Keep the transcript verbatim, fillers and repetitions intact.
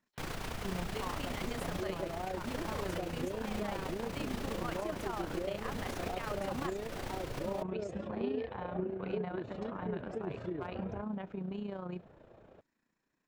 Đến khi nạn nhân sập bẫy, những tổ chức tín dụng này tìm đủ mọi chiêu trò để áp lãi suất cao chóng mặt. More recently, um, you know, at the time it was like writing down every meal.